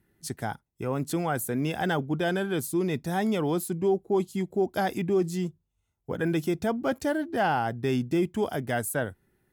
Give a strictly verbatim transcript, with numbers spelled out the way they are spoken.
cika. Yawancin wasanni ana gudanar da su ne ta hanyar wasu dokoki ko ƙa'idoji waɗanda ke tabbatar da daidaito a gasar.